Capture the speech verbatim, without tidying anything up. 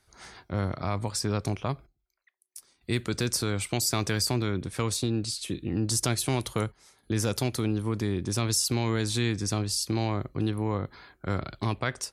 euh, à avoir ces attentes-là. Et peut-être, euh, je pense que c'est intéressant de, de faire aussi une, une distinction entre les attentes au niveau des, des investissements E S G et des investissements euh, au niveau euh, euh, impact.